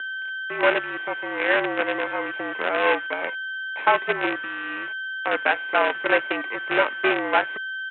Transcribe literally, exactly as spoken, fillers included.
we want to be self-aware, we want to know how we can grow, but how can we be our best selves? And I think it's not being less